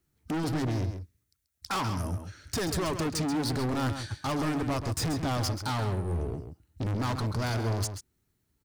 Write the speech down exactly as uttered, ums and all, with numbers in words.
It was maybe, I don't know, ten, twelve, thirteen years ago when I, I learned about the ten thousand hour rule. You know, Malcolm Gladwell's